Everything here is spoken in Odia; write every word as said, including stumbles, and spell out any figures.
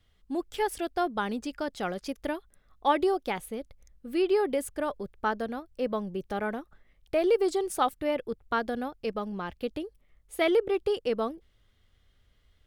ମୁଖ୍ୟସ୍ରୋତ ବାଣିଜ୍ୟିକ ଚଳଚ୍ଚିତ୍ର, ଅଡିଓ କ୍ୟାସେଟ୍, ଭିଡିଓ ଡିସ୍କର ଉତ୍ପାଦନ ଏବଂ ବିତରଣ, ଟେଲିଭିଜନ ସଫ୍ଟୱେର୍ ଉତ୍ପାଦନ ଏବଂ ମାର୍କେଟିଂ, ସେଲିବ୍ରିଟି ଏବଂ